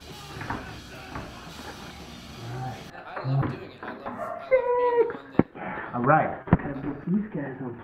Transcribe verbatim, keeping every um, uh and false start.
I love doing it. I love, I love being the one that... All right. Gotta put these guys on.